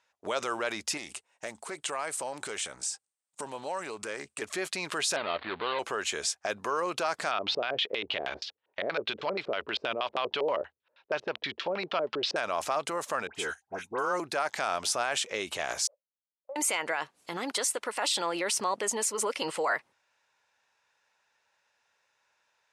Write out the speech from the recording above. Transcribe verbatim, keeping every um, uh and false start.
weather-ready teak, and quick-dry foam cushions. For Memorial Day, get fifteen percent off your Burrow purchase at burrow.com slash ACAST and up to twenty-five percent off outdoor. That's up to twenty-five percent off outdoor furniture at burrow.com slash ACAST. I'm Sandra, and I'm just the professional your small business was looking for.